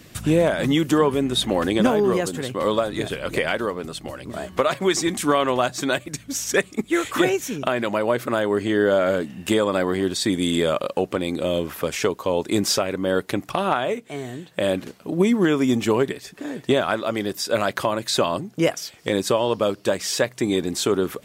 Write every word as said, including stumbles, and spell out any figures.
Yeah, and you drove in this morning, and no, I drove yesterday. in this morning. Or yesterday. Okay, yeah. I drove in this morning. Right. But I was in Toronto last night saying... You're crazy. Yeah, I know. My wife and I were here, uh, Gail and I were here to see the uh, opening of a show called Inside American Pie. And? And we really enjoyed it. Good. Yeah, I, I mean, it's an iconic song. Yes. And it's all about dissecting it and sort of